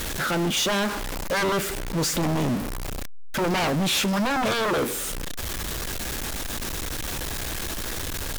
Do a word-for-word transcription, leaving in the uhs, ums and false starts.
וחמישה אלף מוסלמים. כלומר, מ-שמונים אלף